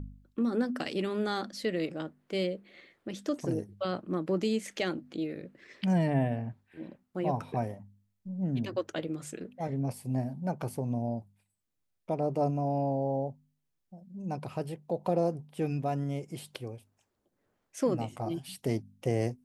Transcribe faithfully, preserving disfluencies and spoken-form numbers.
まあなんかいろんな種類があって、まあ、一つはい。は、まあ、ボディスキャンっていう、ええ。まあ、あ、よくはい。う聞いたこん。とあります？ありますね。なんかその、体の、なんか端っこから順番に意識をそうでなんすね。かしていって、